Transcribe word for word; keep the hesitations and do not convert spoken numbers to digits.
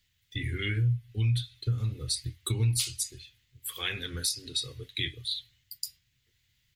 Die Höhe und der Anlass liegt grundsätzlich im freien Ermessen des Arbeitgebers.